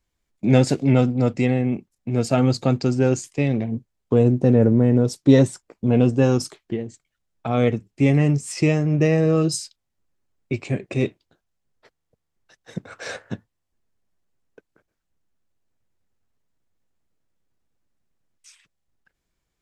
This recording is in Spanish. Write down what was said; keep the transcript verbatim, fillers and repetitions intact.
No, sa- no, no tienen, no sabemos cuántos dedos tengan. Pueden tener menos pies, menos dedos que pies. A ver, tienen cien dedos y que, que